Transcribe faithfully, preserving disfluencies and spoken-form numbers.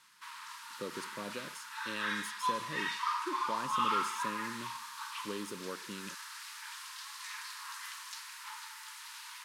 focused projects and said, hey, if you apply some of those same ways of working